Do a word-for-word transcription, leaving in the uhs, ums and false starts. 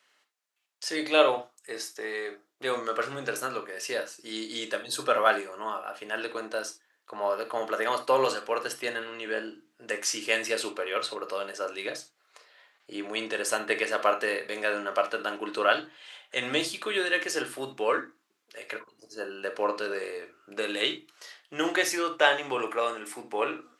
Sí, claro, este, digo, me parece muy interesante lo que decías y y también superválido, ¿no? A a final de cuentas, como de como platicamos, todos los deportes tienen un nivel de exigencia superior, sobre todo en esas ligas, y muy interesante que esa parte venga de una parte tan cultural. En México yo diría que es el fútbol, eh, creo que es el deporte de de ley. Nunca he sido tan involucrado en el fútbol,